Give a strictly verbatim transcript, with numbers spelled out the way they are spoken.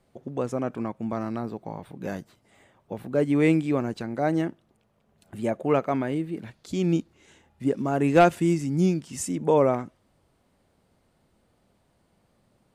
kubwa sana tunakumbana nazo kwa wafugaji. Wafugaji wengi wanachanganya vyakula kama hivi, lakini malighafi hizi nyingi si bora.